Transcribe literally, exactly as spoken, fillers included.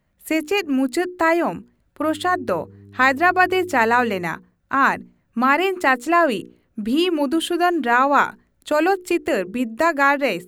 ᱥᱮᱪᱮᱫ ᱢᱩᱪᱟᱹᱫ ᱛᱟᱭᱚᱢ ᱯᱨᱚᱥᱟᱫᱽ ᱫᱚ ᱦᱟᱭᱫᱨᱟᱵᱟᱫᱽ ᱮ ᱪᱟᱞᱟᱣ ᱞᱮᱱᱟ ᱟᱨ ᱢᱟᱨᱮᱱ ᱪᱟᱪᱞᱟᱣᱤᱡ ᱵᱷᱤ ᱢᱚᱫᱷᱩᱥᱩᱫᱷᱚᱱ ᱨᱟᱣ ᱟᱜ ᱪᱚᱞᱚᱛ ᱪᱤᱛᱟᱹᱨ ᱵᱤᱫᱽᱫᱟᱹᱜᱟᱲ ᱨᱮᱭ